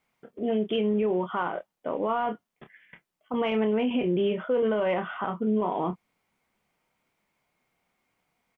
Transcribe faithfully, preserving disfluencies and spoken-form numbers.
ยังกินอยู่ค่ะแต่ว่าทำไมมันไม่เห็นดีขึ้นเลยอะคะคุณหมอ